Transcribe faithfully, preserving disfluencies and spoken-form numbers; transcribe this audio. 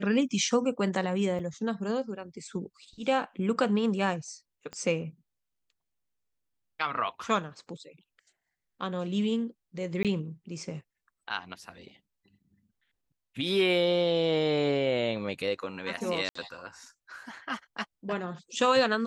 reality show que cuenta la vida de los Jonas Brothers durante su gira Look at Me in the Eyes. Yo qué sé, Camp Rock. Jonas puse. Ah, no, Living the Dream, dice. Ah, no sabía. Bien, me quedé con nueve Ah, que vos. aciertos. Bueno, yo voy ganando